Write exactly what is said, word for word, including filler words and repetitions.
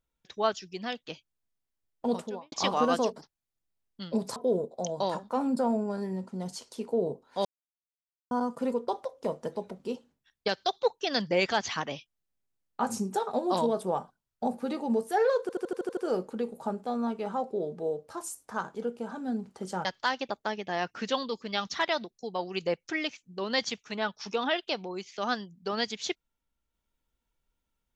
도와주긴 할게. 어, 어, 좀 좋아. 일찍 아, 그래서 와가지고. 응. 어, 자고 어, 어, 닭강정은 그냥 시키고 어. 아, 그리고 떡볶이 어때? 떡볶이? 야, 떡볶이는 내가 잘해. 아, 진짜? 어, 어, 좋아, 좋아. 어, 그리고 뭐 샐러드, 그리고 간단하게 하고, 뭐 파스타, 이렇게 하면 되지 야, 않아? 딱이다, 딱이다. 야, 그 정도 그냥 차려놓고, 막 우리 넷플릭스, 너네 집 그냥 구경할 게 뭐 있어. 한, 너네 집